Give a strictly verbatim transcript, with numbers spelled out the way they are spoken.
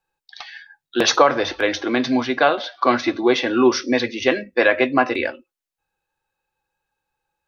Les cordes per a instruments musicals constitueixen l'ús més exigent per a aquest material.